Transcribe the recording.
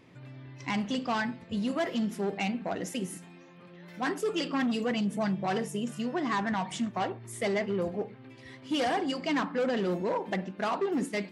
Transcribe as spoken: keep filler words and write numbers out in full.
and click on Your Info and Policies. Once you click on Your Info and Policies, you will have an option called Seller Logo. Here you can upload a logo, but the problem is that